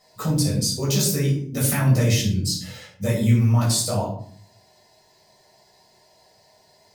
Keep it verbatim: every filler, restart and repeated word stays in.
contents or just the, the foundations that you might start